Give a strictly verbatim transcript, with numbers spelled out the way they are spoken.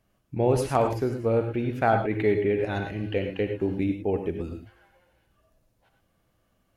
Most houses were prefabricated and intended to be portable.